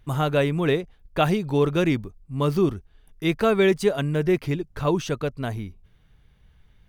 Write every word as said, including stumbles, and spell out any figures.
महागाईमुळे काही गोरगरीब, मजूर एका वेळचे अन्नदेखील खाऊ शकत नाही.